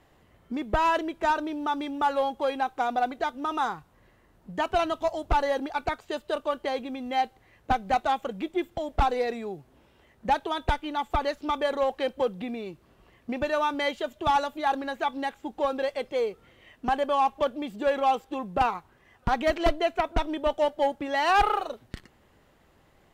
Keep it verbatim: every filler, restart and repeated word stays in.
Mi bar mi kar mi mami malon ko na camera mi tak mama. Data no ko opereer mi attack sister kon tegi mi net tak data vergitif opereer you. Dat wan taki na fades ma be roken pot gimi. Mi be de wan meisje twaalf jaar mi na sap nek fu kondre ete. Ma de be wan pot mis joy rolstoel ba. Aget lek de sap tak mi boko populair.